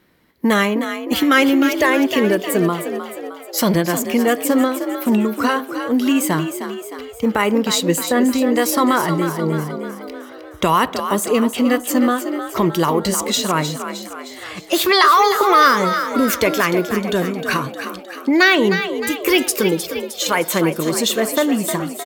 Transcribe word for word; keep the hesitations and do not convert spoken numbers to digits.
Nein, ich meine nicht dein Kinderzimmer, sondern das Kinderzimmer von Luca und Lisa, den beiden Geschwistern, die in der Sommerallee wohnen. Dort aus ihrem Kinderzimmer kommt lautes Geschrei. Ich will auch mal, ruft der kleine Bruder Luca. Nein, die kriegst du nicht, schreit seine große Schwester Lisa.